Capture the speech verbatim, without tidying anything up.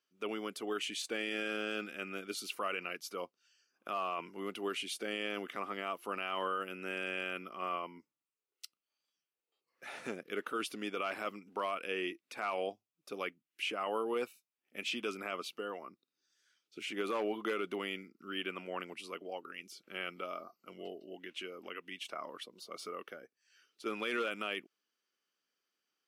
Then we went to where she's staying, and then, this is Friday night still. Um, we went to where she's staying. We kind of hung out for an hour, and then um, it occurs to me that I haven't brought a towel to like shower with, and she doesn't have a spare one. So she goes, "Oh, we'll go to Duane Reade in the morning, which is like Walgreens, and uh, and we'll we'll get you like a beach towel or something." So I said, "Okay." So then later that night,